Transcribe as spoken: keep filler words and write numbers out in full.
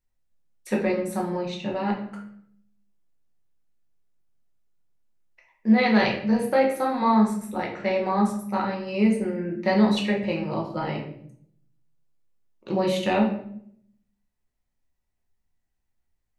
to bring some moisture back. No, like there's like some masks, like clay masks that I use, and they're not stripping of like moisture.